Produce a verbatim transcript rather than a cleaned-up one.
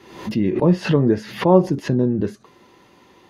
Die Äußerung des Vorsitzenden des